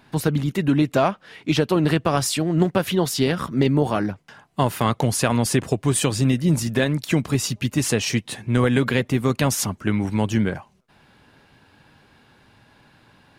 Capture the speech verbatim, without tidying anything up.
responsabilité de l'État et j'attends une réparation non pas financière mais morale. Enfin, concernant ses propos sur Zinedine Zidane qui ont précipité sa chute, Noël Le Graët évoque un simple mouvement d'humeur.